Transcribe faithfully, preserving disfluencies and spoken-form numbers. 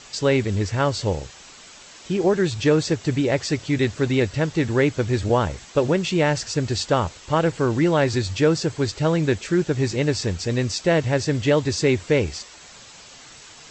slave in his household. He orders Joseph to be executed for the attempted rape of his wife, but when she asks him to stop, Potiphar realizes Joseph was telling the truth of his innocence and instead has him jailed to save face.